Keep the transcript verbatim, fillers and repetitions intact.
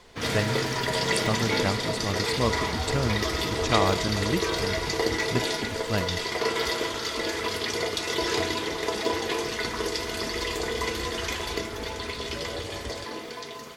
Then, startled doubtless by the smoke, it returned to the charge and leaped them, lifted the flames.